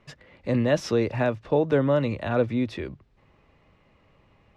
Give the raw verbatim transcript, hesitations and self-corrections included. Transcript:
and Nestle have pulled their money out of YouTube.